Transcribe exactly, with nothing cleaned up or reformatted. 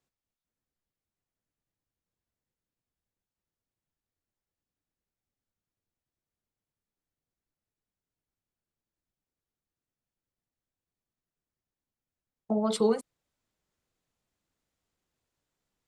어 좋은